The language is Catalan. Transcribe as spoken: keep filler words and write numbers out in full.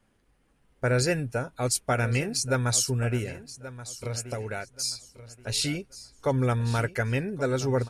Presenta els paraments de maçoneria, restaurats, així com l'emmarcament de les obertures.